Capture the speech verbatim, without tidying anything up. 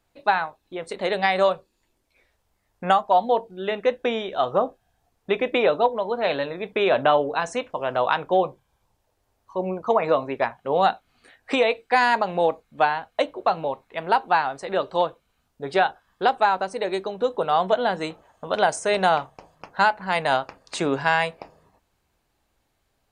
vào thì em sẽ thấy được ngay thôi. Nó có một liên kết pi ở gốc. Liên kết pi ở gốc nó có thể là liên kết pi ở đầu axit hoặc là đầu ancol. Không không ảnh hưởng gì cả, đúng không ạ? Khi ấy K bằng một và X cũng bằng một, em lắp vào em sẽ được thôi. Được chưa? Lắp vào ta sẽ được cái công thức của nó vẫn là gì? Nó vẫn là C N H hai N trừ hai